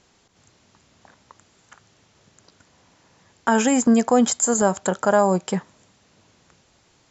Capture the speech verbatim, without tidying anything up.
а жизнь не кончится завтра караоке